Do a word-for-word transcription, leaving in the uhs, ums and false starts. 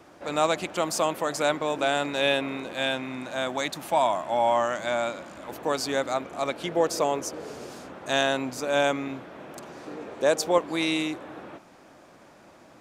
Another kick drum sound, for example, than in, in uh, Way Too Far, or uh, of course you have other keyboard sounds, and um, that's what we